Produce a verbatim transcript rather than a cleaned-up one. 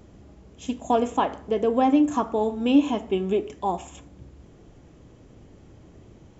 he qualified that the wedding couple may have been ripped off